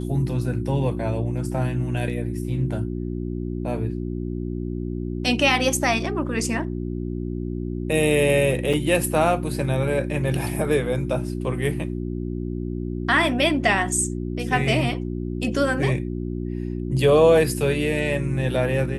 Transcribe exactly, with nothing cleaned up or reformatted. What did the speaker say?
juntos del todo, cada uno está en un área distinta, ¿sabes? ¿En qué área está ella, por curiosidad? Eh, ella está pues en el, área- en el área de ventas, porque Ah, en ventas. Fíjate, sí, ¿eh? ¿Y tú dónde? sí. Yo estoy en el área de